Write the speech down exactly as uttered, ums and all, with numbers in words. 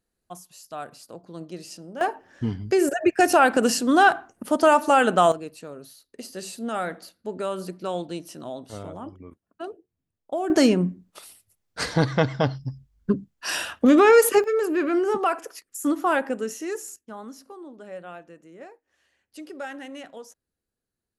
asmışlar işte okulun girişinde. Hı hı. Biz de birkaç arkadaşımla fotoğraflarla dalga geçiyoruz. İşte şu nerd, bu gözlüklü olduğu için olmuş Ha, falan. anladım. Oradayım. Ve böyle biz hepimiz birbirimize baktık çünkü sınıf arkadaşıyız. Yanlış konuldu herhalde diye. Çünkü ben hani o